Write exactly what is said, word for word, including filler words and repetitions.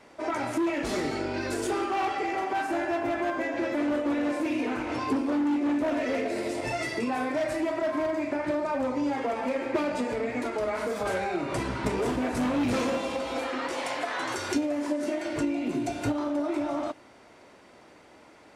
Para siempre. Solo quiero pasar de otro momento como tú decías. Tú conmigo puedes. Y la verdad es que yo prefiero quitarle una bonita a cualquier toche que viene enamorando por ahí. Tu hombre soy yo. ¿Quieres sentir como yo?